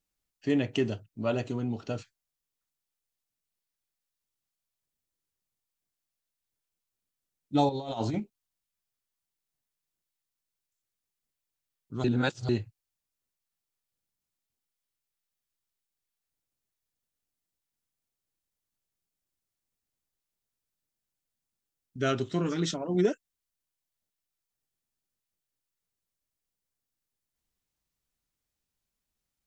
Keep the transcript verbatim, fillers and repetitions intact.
فينك كده بقالك يومين مختفي؟ لا والله العظيم. اللي مات ايه؟ ده دكتور غالي شعراوي ده؟